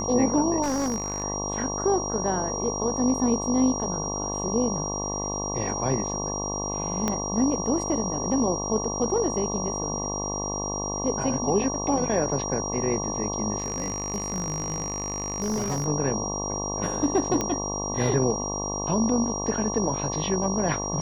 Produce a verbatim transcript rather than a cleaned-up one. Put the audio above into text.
いちねんかんで。ひゃくおくが大谷さんいちねん以下なのか、すげえな。いや、やばいですよね。え何どうしてるんだろう。でもほと、ほとんど税金ですよね。税金 ごじゅっパーセント ぐらいは確か エルエー って税金ですよね。ですよね。半分ぐらいもそう。いやでも半分持ってかれてもはちじゅうまんぐらい